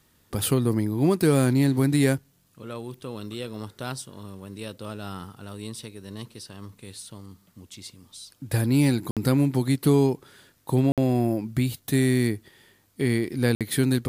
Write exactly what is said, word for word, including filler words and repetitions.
Pasó el domingo. ¿Cómo te va, Daniel? Buen día. Hola, Augusto. Buen día. ¿Cómo estás? Buen día a toda la, a la audiencia que tenés, que sabemos que son muchísimos. Daniel, contame un poquito cómo viste eh, la elección del